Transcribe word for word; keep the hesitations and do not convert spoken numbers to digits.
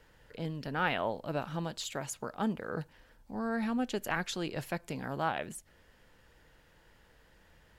in denial about how much stress we're under or how much it's actually affecting our lives.